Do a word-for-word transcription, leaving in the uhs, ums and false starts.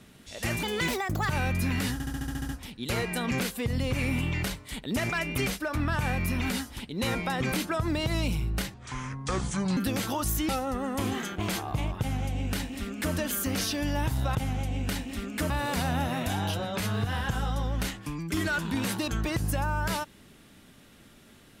Elle est très maladroite, il est un peu fêlé. Elle n'est pas diplomate, il n'est pas diplômé. Elle fume de gros cigars quand elle sèche la face. Il abuse des pétards.